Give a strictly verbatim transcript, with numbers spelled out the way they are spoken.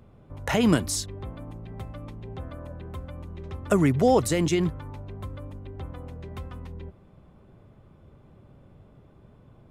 payments, a rewards engine,